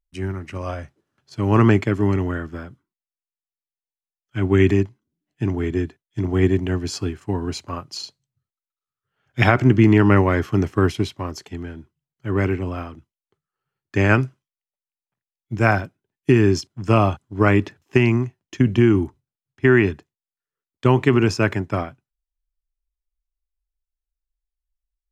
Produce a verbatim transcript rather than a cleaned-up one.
June or July. So I want to make everyone aware of that. I waited and waited and waited nervously for a response. I happened to be near my wife when the first response came in. I read it aloud. Dan, that is the right thing to do, period. Don't give it a second thought.